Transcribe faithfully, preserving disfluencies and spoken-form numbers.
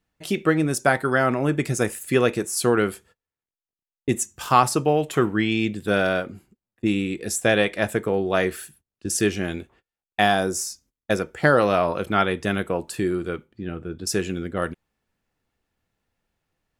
keep bringing this back around only because I feel like it's sort of, it's possible to read the the aesthetic, ethical life decision as as a parallel, if not identical, to the you know the decision in the garden.